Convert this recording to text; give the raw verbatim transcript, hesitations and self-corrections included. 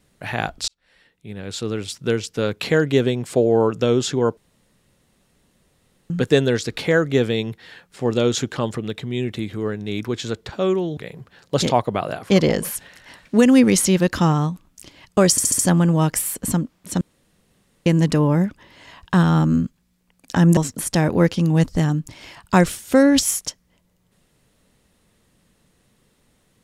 hats. You know, so there's there's the caregiving for those who are, but then there's the caregiving for those who come from the community who are in need, which is a total game. Let's it, talk about that for It a moment. is. When we receive a call or someone walks some some in the door, um, I'm going to start working with them. Our first